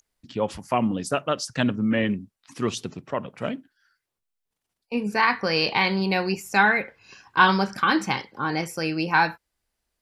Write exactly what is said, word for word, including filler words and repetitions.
secure for families. That that's the kind of the main thrust of the product, right? Exactly. And, you know, we start um, with content. Honestly, we have